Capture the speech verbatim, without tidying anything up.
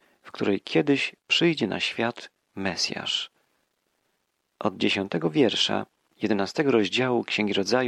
w której kiedyś przyjdzie na świat Mesjasz. Od dziesiątego wiersza jedenastego rozdziału Księgi Rodzaju